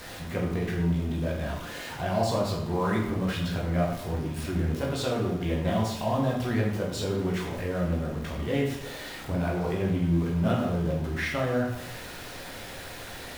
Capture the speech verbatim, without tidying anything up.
Become a patron, you can do that now. I also have some great promotions coming up for the three hundredth episode. It will be announced on that three hundredth episode, which will air on November twenty-eighth, when I will interview none other than Bruce Schneier.